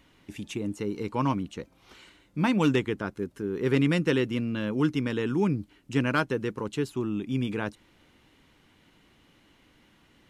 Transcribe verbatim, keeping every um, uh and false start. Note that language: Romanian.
eficienței economice. Mai mult decât atât, evenimentele din ultimele luni generate de procesul imigrației